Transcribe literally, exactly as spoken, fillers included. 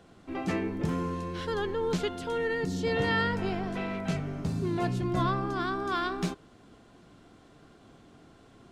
I know she told you that she loved you much more.